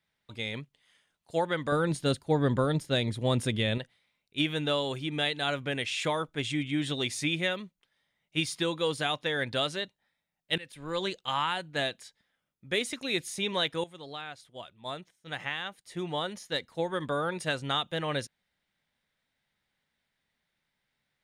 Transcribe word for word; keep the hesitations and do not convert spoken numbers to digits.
game. Corbin Burnes does Corbin Burnes things once again. Even though he might not have been as sharp as you usually see him, he still goes out there and does it. And it's really odd that basically it seemed like over the last, what, month and a half, two months, that Corbin Burnes has not been on his